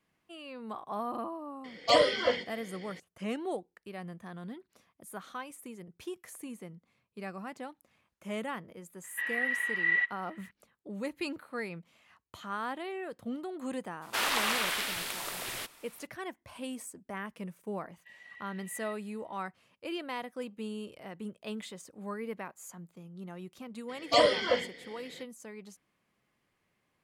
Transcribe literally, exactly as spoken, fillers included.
Oh, that is the worst. 대목이라는 단어는 it's the high season, peak season이라고 하죠. 대란 is the scarcity of whipping cream. 발을 동동 구르다. 영어로 어떻게 할까요? It's to kind of pace back and forth. Um, and so you are idiomatically be, uh, being anxious, worried about something. You know, you can't do anything about the situation, so you're just